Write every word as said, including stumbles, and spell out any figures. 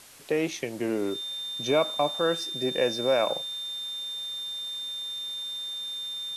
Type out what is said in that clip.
expectation grew, job offers did as well.